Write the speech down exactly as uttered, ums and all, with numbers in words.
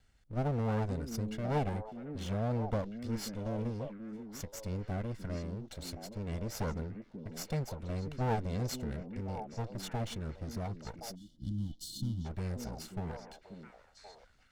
Little more than a century later, Jean-Baptiste Lully, sixteen thirty-three to sixteen eighty-seven, extensively employed the instrument in the orchestration of his operas, and wrote several dances for it.